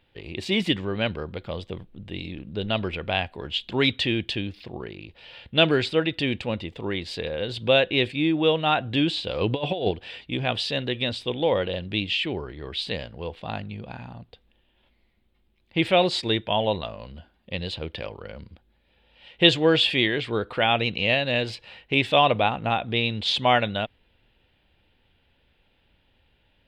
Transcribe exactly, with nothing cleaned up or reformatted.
It's easy to remember because the the the numbers are backwards. three two two three. Numbers thirty-two twenty-three says, "But if you will not do so, behold, you have sinned against the Lord, and be sure your sin will find you out." He fell asleep all alone in his hotel room. His worst fears were crowding in as he thought about not being smart enough